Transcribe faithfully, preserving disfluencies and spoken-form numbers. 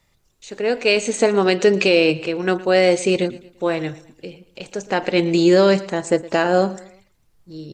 Yo creo que ese es el momento en que, que uno puede decir, bueno, eh, esto está aprendido, está aceptado